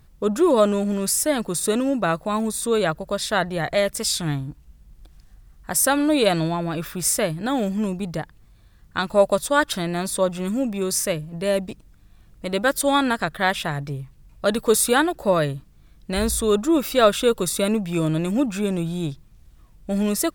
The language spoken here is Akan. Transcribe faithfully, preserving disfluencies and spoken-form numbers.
Oduru hɔ no hunu sɛ nkosua no mu baako ahosuo yɛ akokɔsrade a ɛyɛ hyerɛn. Asɛm no yɛ no nwanwa ɛfiri sɛ na onhunu bi da. Anka ɔkɔto atwene nanso ɔdwene ho bio sɛ daabi, mede bɛto wɔn na kakra hwɛ ade. Ɔde kosua no kɔe, nanso oduru fie a ɔhwɛ kosua no bio no ne ho dwiri no yie. Ohunu sɛ